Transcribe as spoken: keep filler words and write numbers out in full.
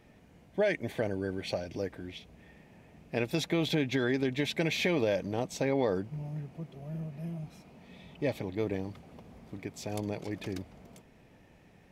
right in front of Riverside Liquors. And if this goes to a jury, they're just going to show that and not say a word. You want me to put the window down? Yeah, if it'll go down. We'll get sound that way too.